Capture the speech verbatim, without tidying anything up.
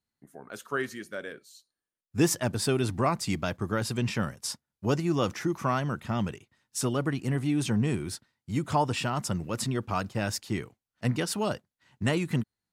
for him, as crazy as that is. This episode is brought to you by Progressive Insurance. Whether you love true crime or comedy, celebrity interviews or news, you call the shots on what's in your podcast queue. And guess what? Now you can